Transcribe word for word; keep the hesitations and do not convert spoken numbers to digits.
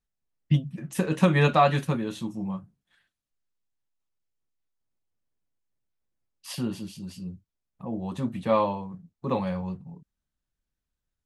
比特特别的大就特别的舒服吗？是是是是，啊，我就比较不懂哎，我我